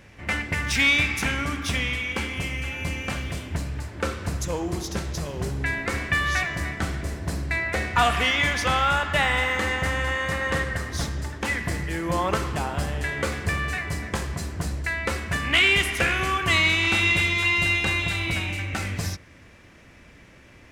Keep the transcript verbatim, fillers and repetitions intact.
Cheek to cheek, toes to toes. Oh, here's a dance you can do on a dime. Knees to